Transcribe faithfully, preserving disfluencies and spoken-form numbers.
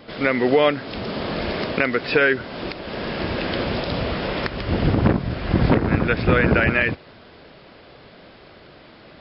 Number one, number two, and just lying down now.